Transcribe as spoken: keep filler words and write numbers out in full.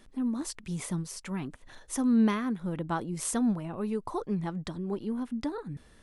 There must be some strength, some manhood about you somewhere, or you couldn't have done what you have done.